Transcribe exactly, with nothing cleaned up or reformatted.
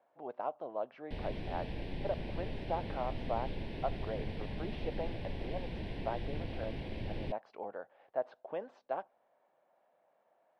But without the luxury price tag, hit up quince.com slash upgrade for free shipping and three hundred sixty-five day returns on your next order. That's quince dot com.